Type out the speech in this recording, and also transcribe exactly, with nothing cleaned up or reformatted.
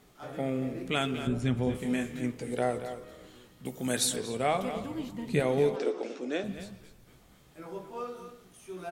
com o Plano de Desenvolvimento Integrado do Comércio Rural, que é a outra componente.